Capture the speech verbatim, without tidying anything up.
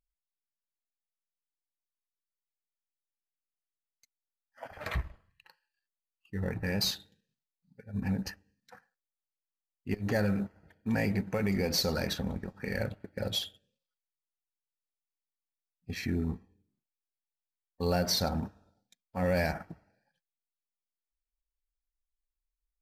Here it is. Wait a minute. You gotta make a pretty good selection with your hair, because if you let some area